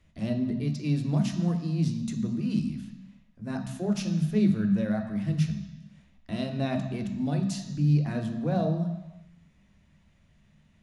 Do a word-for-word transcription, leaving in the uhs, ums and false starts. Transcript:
and it is much more easy to believe that fortune favored their apprehension, and that it might be as well